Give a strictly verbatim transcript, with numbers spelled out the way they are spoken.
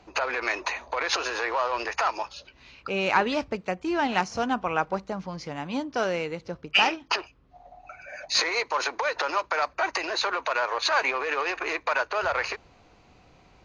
lamentablemente. Por eso se llegó a donde estamos. Eh, ¿Había expectativa en la zona por la puesta en funcionamiento de, de este hospital? Sí, por supuesto, ¿no? Pero aparte no es solo para Rosario, Vero, es para toda la región.